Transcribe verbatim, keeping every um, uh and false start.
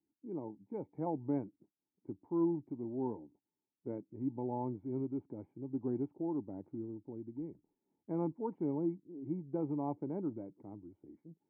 you know, just hell-bent to prove to the world that he belongs in the discussion of the greatest quarterbacks who ever played the game. And unfortunately, he doesn't often enter that conversation.